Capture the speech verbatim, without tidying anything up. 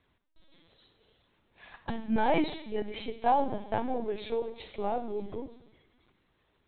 А знаешь, я досчитал до самого большого числа выбрал.